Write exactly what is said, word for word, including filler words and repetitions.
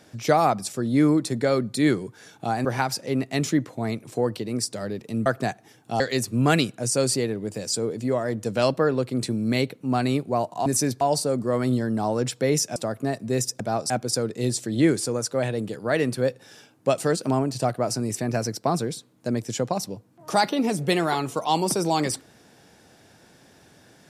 jobs for you to go do, uh, and perhaps an entry point for getting started in Darknet. Uh, there is money associated with this. So if you are a developer looking to make money while this is also growing your knowledge base as Darknet, this about episode is for you. So let's go ahead and get right into it. But first, a moment to talk about some of these fantastic sponsors that make the show possible. Kraken has been around for almost as long as